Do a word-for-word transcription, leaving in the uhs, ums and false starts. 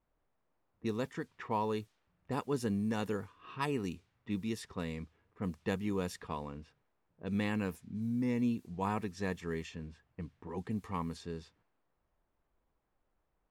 The electric trolley, that was another highly dubious claim from W S Collins, a man of many wild exaggerations and broken promises.